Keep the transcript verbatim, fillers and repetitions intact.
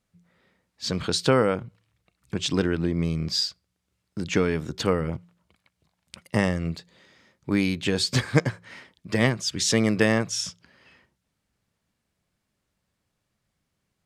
Simchas Torah, which literally means the joy of the Torah. And we just dance, we sing and dance.